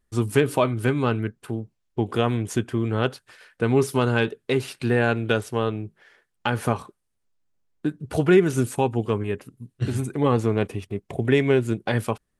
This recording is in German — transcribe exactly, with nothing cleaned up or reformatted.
Also wenn, vor allem, wenn man mit Pro Programmen zu tun hat, dann muss man halt echt lernen, dass man einfach Probleme sind vorprogrammiert. Es ist immer so in der Technik. Probleme sind einfach